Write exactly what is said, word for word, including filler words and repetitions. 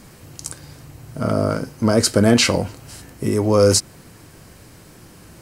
uh, my exponential, it was